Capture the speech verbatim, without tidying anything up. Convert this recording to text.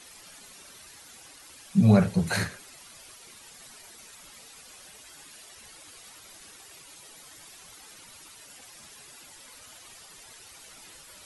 Muerto.